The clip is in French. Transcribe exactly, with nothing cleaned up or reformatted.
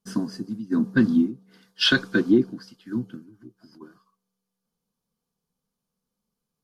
puissance est divisée en paliers, chaque palier constituant un nouveau pouvoir.